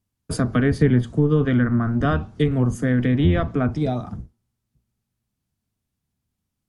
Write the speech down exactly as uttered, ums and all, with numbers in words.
Aparece el escudo de la hermandad en orfebrería plateada.